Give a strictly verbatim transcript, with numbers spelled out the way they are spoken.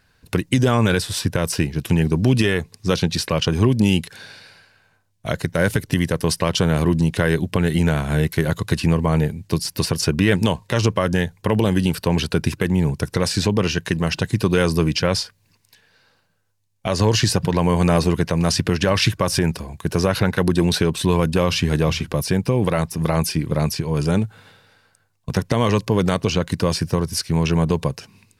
pri ideálnej resuscitácii, že tu niekto bude, začne ti stláčať hrudník, a keď tá efektivita toho stláčania hrudníka je úplne iná, hej, keď, ako keď ti normálne to, to srdce bije. No, každopádne, problém vidím v tom, že to je tých päť minút. Tak teraz si zober, že keď máš takýto dojazdový čas a zhorší sa podľa môjho názoru, keď tam nasypeš ďalších pacientov, keď tá záchranka bude musieť obsluhovať ďalších a ďalších pacientov v rámci, v rámci, v rámci ó es en, no tak tam máš odpoveď na to, že aký to asi teoreticky môže mať dopad.